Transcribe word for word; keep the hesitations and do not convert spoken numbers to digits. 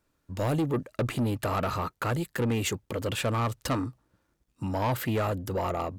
बालिवुड् अभिनेतारः कार्यक्रमेषु प्रदर्शनार्थं माफियाद्वारा